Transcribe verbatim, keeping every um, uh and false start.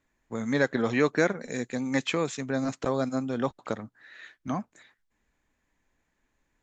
Pues mira que los Joker eh, que han hecho siempre han estado ganando el Oscar, ¿no?